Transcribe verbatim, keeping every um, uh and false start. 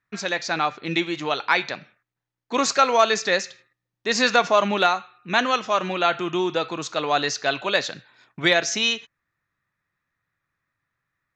selection of individual item. Kruskal-Wallis test. This is the formula, manual formula to do the Kruskal-Wallis calculation, where C